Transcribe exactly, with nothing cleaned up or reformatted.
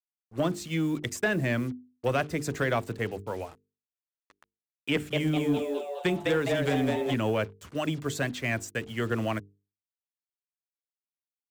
Once you extend him, well, that takes a trade off the table for a while. If you think there's even, you know, a twenty percent chance that you're going to want to